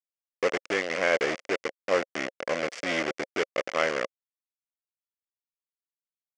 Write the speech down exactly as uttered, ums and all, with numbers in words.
but the king had a ship of Tarshish on the sea with the ship of Hiram.